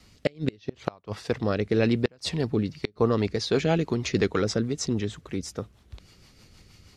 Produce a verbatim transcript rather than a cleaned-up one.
È invece errato affermare che la liberazione politica, economica e sociale coincide con la salvezza in Gesù Cristo.